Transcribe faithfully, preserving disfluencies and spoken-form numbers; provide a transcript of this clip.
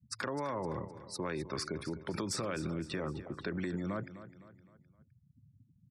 скрывала свои, так сказать, вот потенциальную тягу к употреблению напитков.